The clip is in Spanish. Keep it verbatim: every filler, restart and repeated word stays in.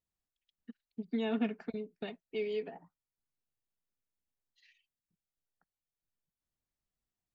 Mi amor, con esta actividad.